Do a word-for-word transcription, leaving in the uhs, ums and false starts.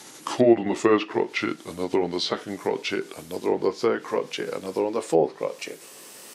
chord on the first crotchet, another on the second crotchet, another on the third crotchet, another on the fourth crotchet.